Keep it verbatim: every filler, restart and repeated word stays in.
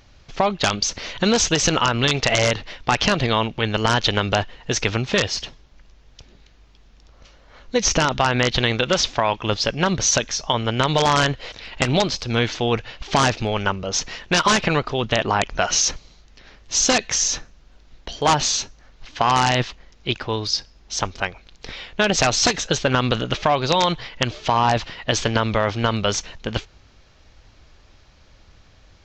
frog jumps. In this lesson I'm learning to add by counting on when the larger number is given first. Let's start by imagining that this frog lives at number six on the number line and wants to move forward five more numbers. Now I can record that like this. six plus five equals something. Notice how six is the number that the frog is on and five is the number of numbers that the